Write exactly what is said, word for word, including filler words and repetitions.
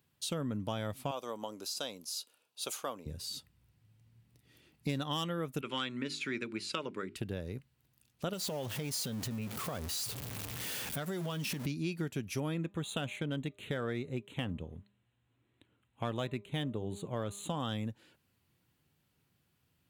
Sermon by our Father among the Saints, Sophronius. In honor of the divine mystery that we celebrate today, let us all hasten to meet Christ. Everyone should be eager to join the procession and to carry a candle. Our lighted candles are a sign